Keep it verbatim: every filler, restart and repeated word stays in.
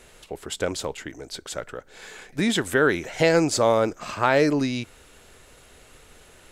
for stem cell treatments, et cetera. These are very hands-on, highly